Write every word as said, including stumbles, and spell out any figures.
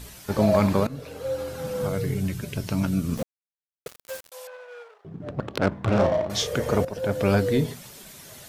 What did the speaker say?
Kawan-kawan, hari ini kedatangan portable, speaker portable lagi.